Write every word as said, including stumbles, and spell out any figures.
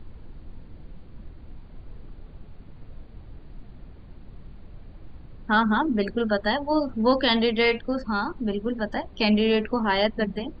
हाँ हाँ बिल्कुल पता है। वो वो कैंडिडेट को, हाँ बिल्कुल पता है, कैंडिडेट को हायर करते हैं।